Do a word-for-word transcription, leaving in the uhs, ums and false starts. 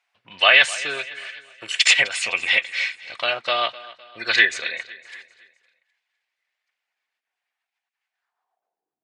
バイアス起きちゃいますもんね。なかなか難しいですよね。